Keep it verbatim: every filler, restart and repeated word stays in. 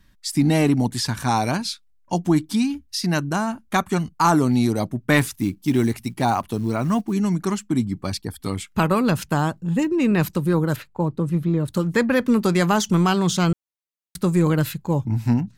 στην έρημο της Σαχάρας, όπου εκεί συναντά κάποιον άλλον ήρωα που πέφτει κυριολεκτικά από τον ουρανό, που είναι ο μικρός πρίγκιπας κι αυτός. Παρ' όλα αυτά δεν είναι αυτοβιογραφικό το βιβλίο αυτό. Δεν πρέπει να το διαβάσουμε μάλλον σαν αυτοβιογραφικό. Mm-hmm.